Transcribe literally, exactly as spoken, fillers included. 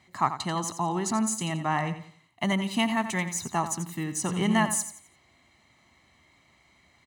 cocktails always on standby, and then you can't have drinks without some food. So in that